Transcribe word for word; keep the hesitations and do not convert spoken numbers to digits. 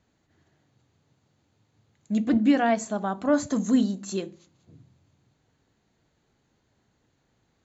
Не подбирай слова просто выйти